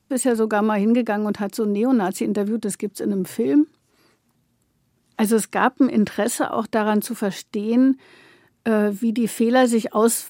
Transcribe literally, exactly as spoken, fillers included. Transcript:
Ist ja sogar mal hingegangen und hat so einen Neonazi interviewt, das gibt es in einem Film. Also es gab ein Interesse auch daran zu verstehen, äh, wie die Fehler sich aus